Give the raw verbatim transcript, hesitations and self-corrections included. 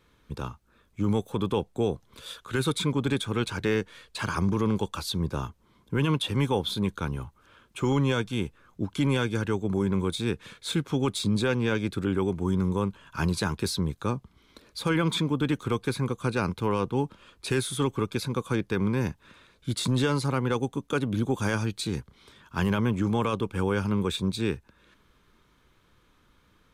유머 코드도 없고 그래서 친구들이 저를 자리에 잘 안 부르는 것 같습니다. 왜냐면 재미가 없으니까요. 좋은 이야기, 웃긴 이야기 하려고 모이는 거지 슬프고 진지한 이야기 들으려고 모이는 건 아니지 않겠습니까? 설령 친구들이 그렇게 생각하지 않더라도 제 스스로 그렇게 생각하기 때문에 이 진지한 사람이라고 끝까지 밀고 가야 할지 아니라면 유머라도 배워야 하는 것인지